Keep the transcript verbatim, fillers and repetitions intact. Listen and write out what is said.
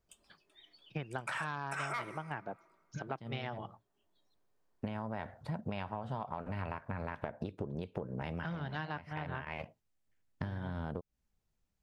เห็นหลังคาแนวไหนบ้างอ่ะแบบสำหรับจะมีแบบแมวอ่ะแนวแบบถ้าแมวเขาชอบเอาน่ารักน่ารักแบบญี่ปุ่นญี่ปุ่นไม้เอไม้อน่ารักน่ารักคล้ายๆไม้เออดู